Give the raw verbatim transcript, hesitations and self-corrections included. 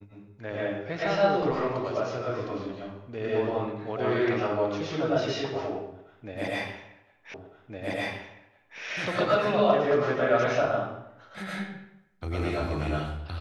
네, 네, 회사도 회사도 그런 그런 것도 마찬가지거든요. 매번 매번 월요일이다 월요일이다 보니 보니 출근하기 출근하기 싫고, 싫고, 네, 네, 네. 네. 똑같은 것 똑같은 것 같아요. 같아요. 그래도 그래도 열사. 열사나. 여기나 여기나 여기나.